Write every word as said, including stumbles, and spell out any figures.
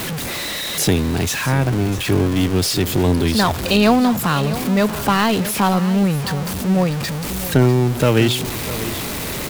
Sim, mas raramente eu ouvi você falando isso. Não, eu não falo. Meu pai fala muito, muito. Então, talvez